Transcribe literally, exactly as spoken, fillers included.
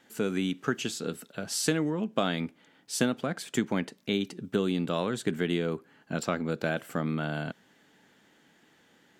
for the purchase of uh, Cineworld, buying Cineplex for two point eight billion dollars. Good video uh, talking about that from uh,